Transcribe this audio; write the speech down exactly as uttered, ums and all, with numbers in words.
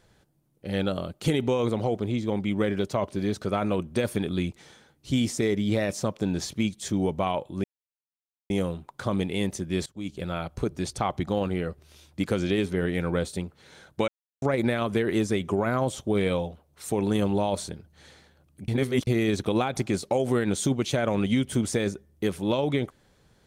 And uh, Kenny Bugs, I'm hoping he's going to be ready to talk to this, because I know definitely he said he had something to speak to about Liam coming into this week. And I put this topic on here because it is very interesting. But right now, there is a groundswell for Liam Lawson. And if his Galactic is over in the super chat on the YouTube says, if Logan